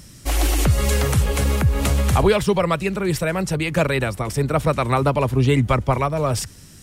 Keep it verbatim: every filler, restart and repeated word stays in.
Avui al Supermatí entrevistarem en Xavier Carreras, del Centre Fraternal de Palafrugell, per parlar de les